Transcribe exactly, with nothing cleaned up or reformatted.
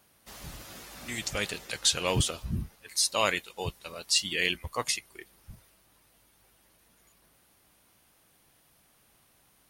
Nüüd väidetakse lausa, et staarid ootavad siia ilma kaksikuid.